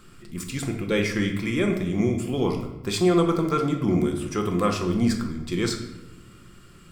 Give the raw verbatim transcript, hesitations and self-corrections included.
И втиснуть туда еще и клиента ему сложно. Точнее, он об этом даже не думает, с учетом нашего низкого интереса